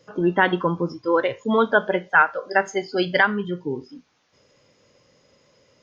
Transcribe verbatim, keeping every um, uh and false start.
attività di compositore fu molto apprezzato grazie ai suoi drammi giocosi.